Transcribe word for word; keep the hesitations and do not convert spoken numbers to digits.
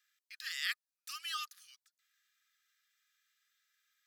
এটা একদমই অদ্ভুত।